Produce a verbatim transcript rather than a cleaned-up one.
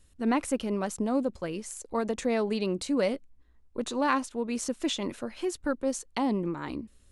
The Mexican must know the place, or the trail leading to it, which last will be sufficient for his purpose and mine.